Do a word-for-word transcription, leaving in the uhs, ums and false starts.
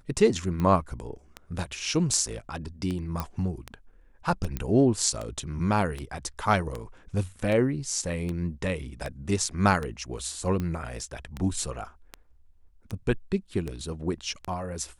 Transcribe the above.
It is remarkable that Shumse ad-Din Mahmud happened also to marry at Cairo the very same day that this marriage was solemnized at Bussorah, the particulars of which are as